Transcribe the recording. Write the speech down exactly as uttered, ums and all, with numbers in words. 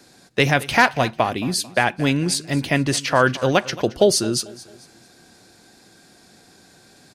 They have cat-like bodies, bat wings, and can discharge electrical pulses.